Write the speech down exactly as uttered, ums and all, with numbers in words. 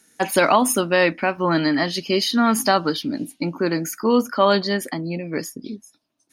Pets are also very prevalent in educational establishments, including schools, colleges, and universities.